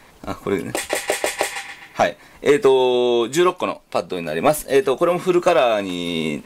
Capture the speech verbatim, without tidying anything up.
あ、これね。はい。えっと、じゅうろっこのパッドになります。えっと、これもフルカラーに